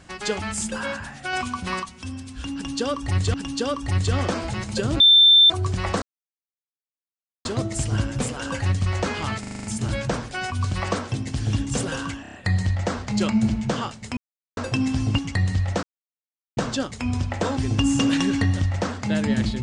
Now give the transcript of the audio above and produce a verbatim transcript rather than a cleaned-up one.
Jump slide. Jump, jump, jump, jump, jump. Jump, slide, slide. Hop, slide. Slide. Jump, hop. Jump. Oh goodness. Bad reaction.